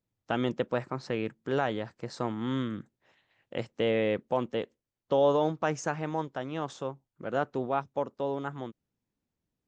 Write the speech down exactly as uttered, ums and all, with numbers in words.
También te puedes conseguir playas que son, mm, este, ponte todo un paisaje montañoso, ¿verdad? Tú vas por todas unas montañas